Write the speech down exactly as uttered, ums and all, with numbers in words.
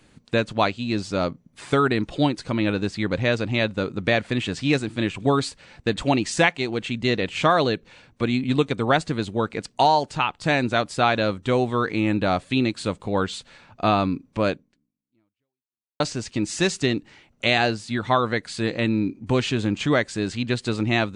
That's why he is uh, third in points coming out of this year, but hasn't had the, the bad finishes. He hasn't finished worse than twenty-second, which he did at Charlotte. But you, you look at the rest of his work, it's all top tens outside of Dover and uh, Phoenix, of course. Um, but just as consistent as your Harvicks and Bushes and Truexes, he just doesn't have